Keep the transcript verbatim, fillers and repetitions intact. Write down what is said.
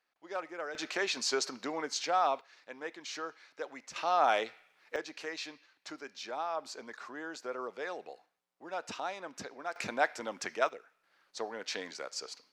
We got to get our education system doing its job and making sure that we tie education to the jobs and the careers that are available. We're not tying them, to, we're not connecting them together. So we're going to change that system.